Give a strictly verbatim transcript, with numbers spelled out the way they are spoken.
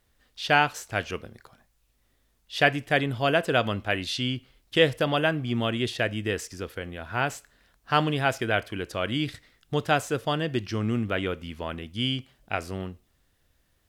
شخص تجربه میکنه. شدیدترین حالت روانپریشی که احتمالاً بیماری شدید اسکیزوفرنیا هست، همونی هست که در طول تاریخ متاسفانه به جنون و یا دیوانگی از اون